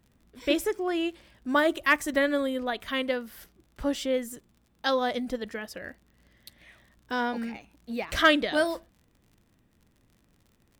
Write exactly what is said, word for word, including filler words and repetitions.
basically, Mike accidentally, like, kind of pushes Ella into the dresser. Um, okay. Yeah. Kind of. Well,